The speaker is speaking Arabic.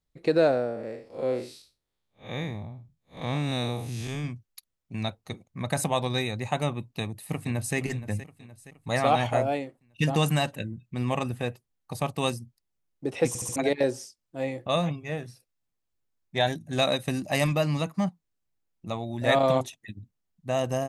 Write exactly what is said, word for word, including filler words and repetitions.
كده. آه، ايوه انا فهمت انك مكاسب عضليه دي حاجه بت... بتفرق في النفسيه جدا، بعيدا عن اي صح، حاجه. ايوه شلت صح. وزن اتقل من المره اللي فاتت، كسرت وزن. دي كنت بتحس حاجه. انجاز، ايوه. اه انجاز. يعني لا في الايام بقى الملاكمه، لو لعبت اه. ماتش حلو، ده ده